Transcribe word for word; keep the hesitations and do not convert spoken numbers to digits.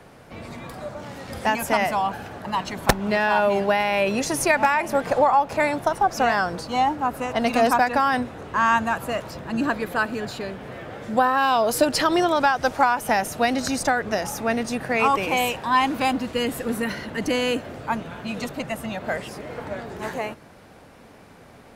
That's it. Comes off, and that's your fun. No way. You should see our bags. We're, we're all carrying flip-flops yeah. around. Yeah, that's it. And you it goes back to, on. And that's it. And you have your flat heel shoe. Wow. So tell me a little about the process. When did you start this? When did you create okay, these? Okay, I invented this. It was a, a day, and you just put this in your purse. Okay.